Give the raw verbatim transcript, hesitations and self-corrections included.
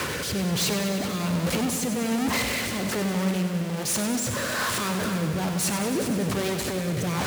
can share it on Instagram at Good Morning Mimosas, on our website, the brave bear dot